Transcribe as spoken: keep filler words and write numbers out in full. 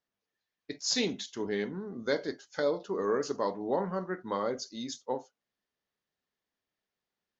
It seemed to him that it fell to earth about one hundred miles east of